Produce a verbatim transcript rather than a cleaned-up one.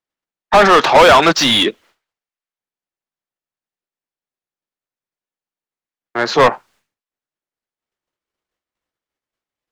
它是陶阳的记忆。没错。